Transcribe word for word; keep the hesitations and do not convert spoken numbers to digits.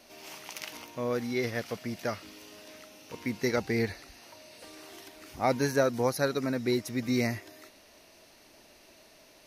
और ये है पपीता, पपीते का पेड़। आधे से ज़्यादा बहुत सारे तो मैंने बेच भी दिए हैं।